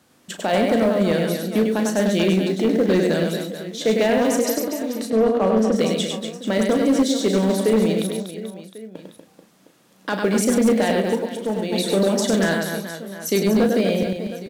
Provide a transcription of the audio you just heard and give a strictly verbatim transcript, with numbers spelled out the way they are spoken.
de quarenta e nove anos, e o passageiro, de trinta e dois anos, chegaram a ser socorridos no local do acidente, mas não resistiram aos ferimentos. A Polícia Militar e o Corpo de Bombeiros foram acionados. Segundo a P M,